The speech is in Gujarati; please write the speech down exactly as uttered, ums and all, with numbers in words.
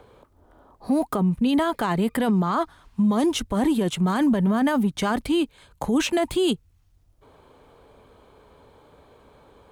હું કંપનીના કાર્યક્રમમાં મંચ પર યજમાન બનવાના વિચારથી ખુશ નથી.